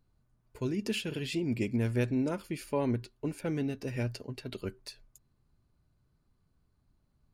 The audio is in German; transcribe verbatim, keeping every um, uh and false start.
Politische Regimegegner werden nach wie vor mit unverminderter Härte unterdrückt.